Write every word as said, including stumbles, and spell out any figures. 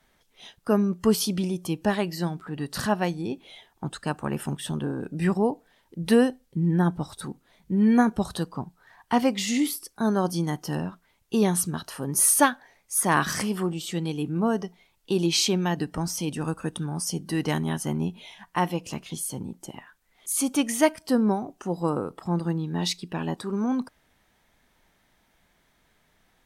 comme possibilité par exemple de travailler, en tout cas pour les fonctions de bureau, de n'importe où, n'importe quand, avec juste un ordinateur et un smartphone. Ça, ça a révolutionné les modes et les schémas de pensée et du recrutement ces deux dernières années avec la crise sanitaire. C'est exactement, pour euh, prendre une image qui parle à tout le monde,